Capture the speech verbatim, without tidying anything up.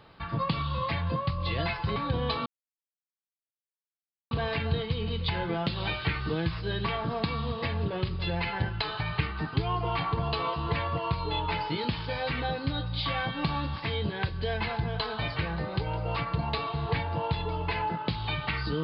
Just in my nature, I was a long, long time. Since I'm not a chance in a dance.